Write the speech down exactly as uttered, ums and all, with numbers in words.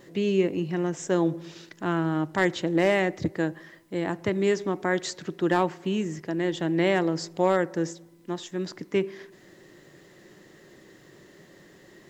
Pia, em relação à parte elétrica, é, até mesmo a parte estrutural física, né, janelas, portas, nós tivemos que ter